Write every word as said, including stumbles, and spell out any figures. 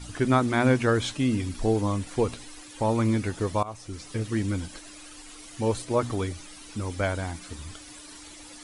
We could not manage our ski and pulled on foot, falling into crevasses every minute. Most luckily, no bad accident.